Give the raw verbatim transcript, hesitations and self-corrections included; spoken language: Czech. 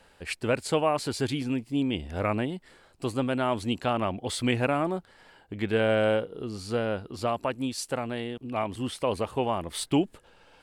čtvercová se seříznitými hrany, to znamená vzniká nám osmihran, kde ze západní strany nám zůstal zachován vstup.